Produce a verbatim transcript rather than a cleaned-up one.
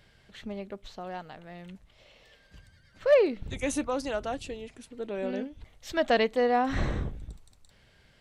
Už mi někdo psal, já nevím. Fuj. Tak jestli pauzně natáčení, když jsme to dojeli. Hmm. Jsme tady teda.